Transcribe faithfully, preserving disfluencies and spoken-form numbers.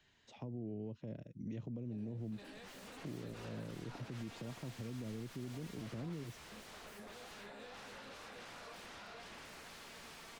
صحابه واخ بياخد باله منهم و والحتت دي بصراحة الحاجات دي عجبتني جدًا، وكمان